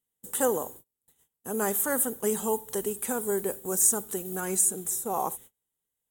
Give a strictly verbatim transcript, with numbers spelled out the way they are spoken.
pillow, and I fervently hoped that he covered it with something nice and soft.